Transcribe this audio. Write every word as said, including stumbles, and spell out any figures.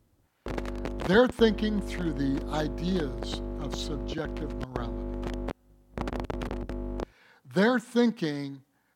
They're thinking through the ideas of subjective morality. They're thinking